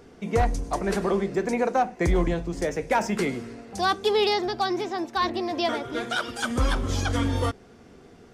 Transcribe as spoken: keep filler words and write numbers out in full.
ठीक है, अपने से बड़ों की इज्जत नहीं करता, तेरी ऑडियंस तुझसे ऐसे क्या सीखेगी? तो आपकी वीडियोस में कौन सी संस्कार की नदियां बहती हैं?